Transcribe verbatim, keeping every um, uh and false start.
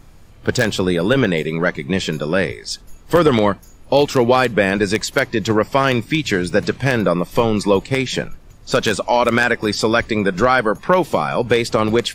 potentially eliminating recognition delays. Furthermore, ultra-wideband is expected to refine features that depend on the phone's location, such as automatically selecting the driver profile based on which